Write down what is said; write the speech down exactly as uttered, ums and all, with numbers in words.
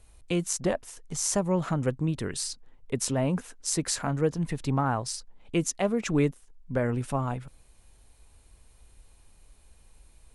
Its depth is several hundred meters, its length six hundred fifty miles, its average width barely five.